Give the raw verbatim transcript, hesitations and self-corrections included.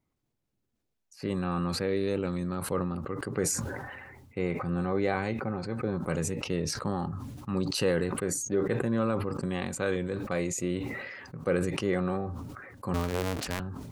Sí, no, no se vive de la misma forma, porque pues eh, cuando uno viaja y conoce, pues me parece que es como muy chévere. Pues yo que he tenido la oportunidad de salir del país, sí, me parece que uno conoce mucha,